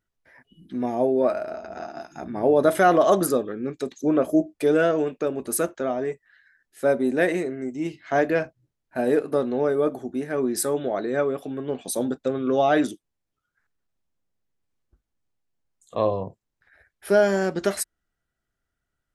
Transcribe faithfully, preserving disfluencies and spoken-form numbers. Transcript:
ما هو ما هو ده فعل أقذر، إن أنت تكون أخوك كده وأنت متستر عليه. فبيلاقي إن دي حاجة هيقدر إن هو يواجهه بيها ويساومه عليها وياخد منه الحصان بالثمن اللي هو عايزه. اه. فبتحصل